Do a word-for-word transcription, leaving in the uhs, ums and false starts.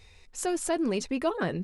so suddenly to be gone.